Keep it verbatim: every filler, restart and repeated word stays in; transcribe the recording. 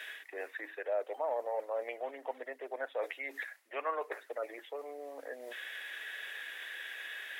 que así será tomado. No, no hay ningún inconveniente con eso. Aquí yo no lo personalizo en, en